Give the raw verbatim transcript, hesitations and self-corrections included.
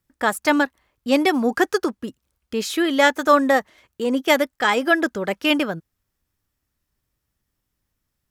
Customer എൻറെ മുഖത്ത് തുപ്പി, ടിഷ്യൂ ഇല്ലാത്തതോണ്ട് എനിക്ക് അത് കൈകൊണ്ട് തുടയ്ക്കേണ്ടി വന്നു.